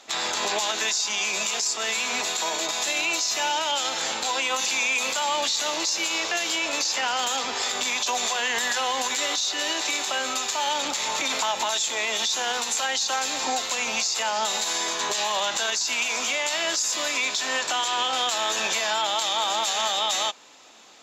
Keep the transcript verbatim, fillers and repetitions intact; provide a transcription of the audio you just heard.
我的心也随风飞翔，我又听到熟悉的音响，一种温柔原始的奔放，噼啪啪旋声在山谷回响，我的心也随之荡漾。